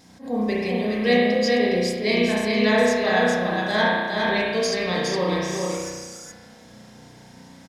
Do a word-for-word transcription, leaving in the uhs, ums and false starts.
con pequeños retos que les den las claves para afrontar retos mayores.